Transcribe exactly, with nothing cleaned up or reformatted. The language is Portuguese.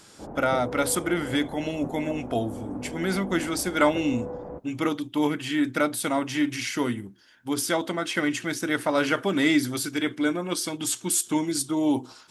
para para sobreviver como, como um povo. Tipo, a mesma coisa de você virar um, um produtor de tradicional de, de shoyu. Você automaticamente começaria a falar japonês, você teria plena noção dos costumes do,